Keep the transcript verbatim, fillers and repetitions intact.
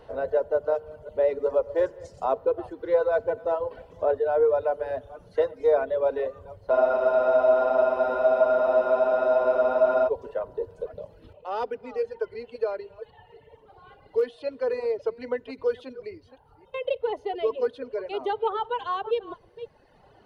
करना चाहता था। मैं एक दफ़ा फिर आपका भी शुक्रिया अदा करता हूँ और जनाब वाला मैं सिंध के आने वाले को खुशामदीद करता हूँ। आप इतनी देर से तकरीर की जा रही है, क्वेश्चन करें, सप्लीमेंट्री क्वेश्चन प्लीज। क्वेश्चन है, क्वेश्चन करें कि जब वहाँ पर आप ये